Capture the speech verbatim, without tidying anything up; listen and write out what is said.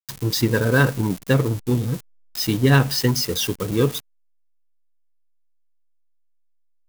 es considerarà interrompuda si hi ha absències superiors